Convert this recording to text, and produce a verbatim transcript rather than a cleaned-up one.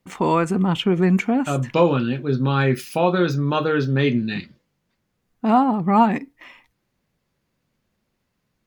for as a matter of interest? Uh, Bowen. It was my father's mother's maiden name. Ah, right.